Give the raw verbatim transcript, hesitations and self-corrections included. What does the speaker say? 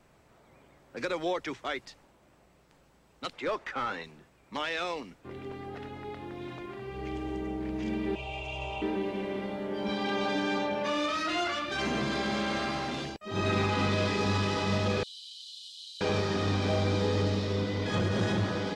I got a war to fight. Not your kind, my own.